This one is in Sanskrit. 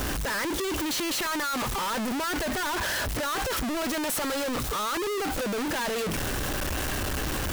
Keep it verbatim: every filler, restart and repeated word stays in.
पैनकेक विशेषाणाम् आगमा तथा प्रातः भोजन समयम् आनन्दप्रदं कारयति।